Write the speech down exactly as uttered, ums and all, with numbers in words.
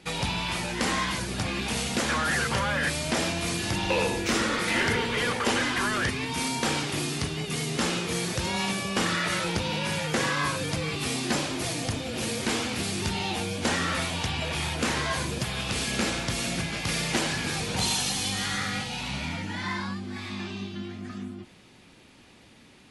Target acquired. Enemy vehicle destroyed.